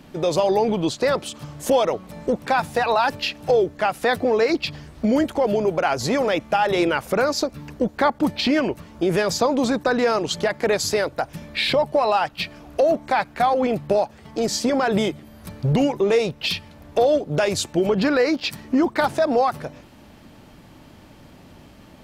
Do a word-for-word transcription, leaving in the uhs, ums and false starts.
Ao longo dos tempos foram o café latte ou café com leite, muito comum no Brasil, na Itália e na França, o cappuccino, invenção dos italianos, que acrescenta chocolate ou cacau em pó em cima ali do leite ou da espuma de leite, e o café moca,